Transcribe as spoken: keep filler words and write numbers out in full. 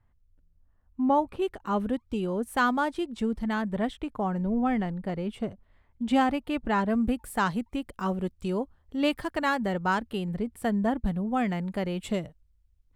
મૌખિક આવૃત્તિઓ સામાજિક જૂથના દૃષ્ટિકોણનું વર્ણન કરે છે, જ્યારે કે પ્રારંભિક સાહિત્યિક આવૃત્તિઓ લેખકના દરબાર કેન્દ્રિત સંદર્ભનું વર્ણન કરે છે.